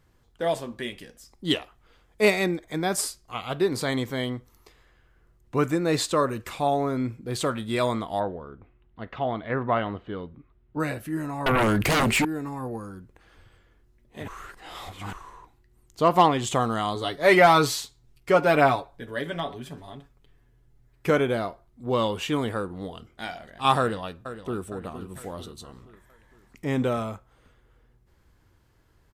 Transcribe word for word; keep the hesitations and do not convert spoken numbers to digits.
They're also being kids. Yeah. And and that's, I didn't say anything, but then they started calling, they started yelling the R word. Like calling everybody on the field, ref, you're an R word, coach, you're an R word. And, so I finally just turned around. I was like, hey guys, cut that out. Did Raven not lose her mind? Cut it out. Well, she only heard one. Oh, okay. I heard it like heard it three like or four times before I said something. And uh,